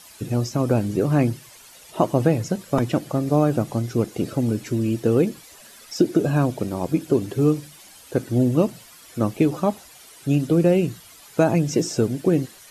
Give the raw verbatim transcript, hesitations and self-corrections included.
Theo sau đoàn diễu hành, họ có vẻ rất coi trọng con voi và con chuột thì không được chú ý tới. Sự tự hào của nó bị tổn thương. Thật ngu ngốc, nó kêu khóc. Nhìn tôi đây, và anh sẽ sớm quên